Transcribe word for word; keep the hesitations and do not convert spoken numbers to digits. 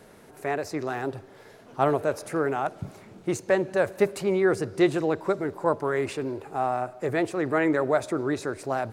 Fantasyland. I don't know if that's true or not. He spent uh, fifteen years at Digital Equipment Corporation, uh, eventually running their Western Research Lab.